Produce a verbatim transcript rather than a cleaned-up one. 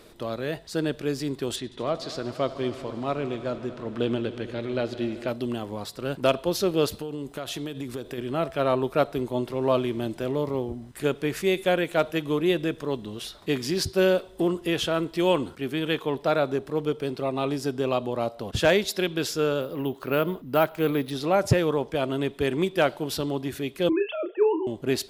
să ne prezinte o situație, să ne facă o informare legată de problemele pe care le-ați ridicat dumneavoastră, dar pot să vă spun, ca și medic veterinar care a lucrat în controlul alimentelor, că pe fiecare categorie de produs există un eșantion privind recoltarea de probe pentru analize de laborator. Și aici trebuie să lucrăm. Dacă legislația europeană ne permite acum să modificăm respectiv